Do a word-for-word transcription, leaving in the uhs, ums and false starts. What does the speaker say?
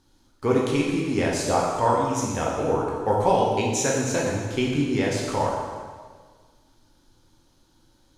Go to k p b s dot car easy dot org or call eight seven seven K P B S C A R.